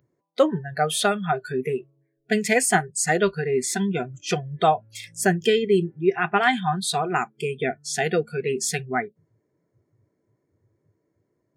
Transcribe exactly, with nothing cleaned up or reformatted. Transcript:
都唔能夠傷害佢哋，並且神使到佢哋生養眾多。神紀念與亞伯拉罕所立嘅約，使到佢哋成為